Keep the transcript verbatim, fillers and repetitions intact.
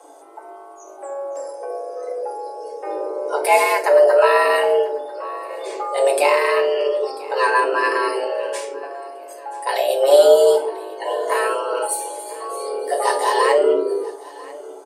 Oke teman-teman, demikian pengalaman kali ini tentang kegagalan